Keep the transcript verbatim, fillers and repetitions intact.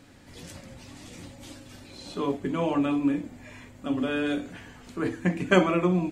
ഷോപ്പിന്റെ ഓണറിന് നമ്മുടെ ക്യാമറയുടെ